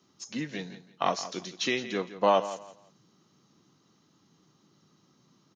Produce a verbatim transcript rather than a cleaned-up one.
given as to the change of birth.